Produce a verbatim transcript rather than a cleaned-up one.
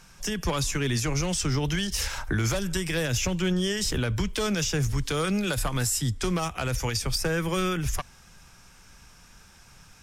Pour assurer les urgences aujourd'hui, le Val-des-Grès à Chandonnier, la Boutonne à Chef-Boutonne, la pharmacie Thomas à la Forêt-sur-Sèvre, le